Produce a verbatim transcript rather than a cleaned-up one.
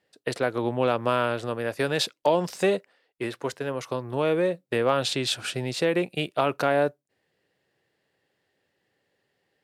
es la que acumula más nominaciones, once, y después tenemos con nueve The Banshees of Inisherin y Al-Qaeda